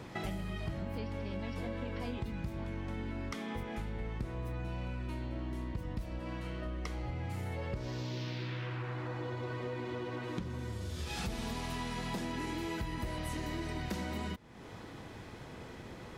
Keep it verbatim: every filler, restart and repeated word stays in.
안녕하세요. 셀스테이멀 샘플 파일입니다.